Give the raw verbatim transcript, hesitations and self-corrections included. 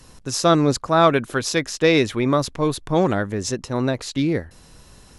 The sun was clouded for six days. We must postpone our visit till next year.